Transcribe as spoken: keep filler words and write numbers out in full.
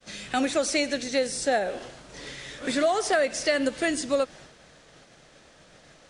And we shall see that it is so. We shall also extend the principle of